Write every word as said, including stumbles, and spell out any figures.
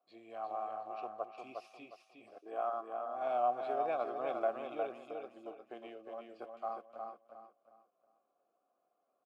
si chiama Lucio Battisti, eh, la musica italiana secondo me è la migliore di quel periodo, anni settanta.